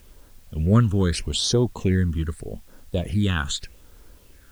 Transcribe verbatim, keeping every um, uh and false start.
And one voice was so clear and beautiful that he asked,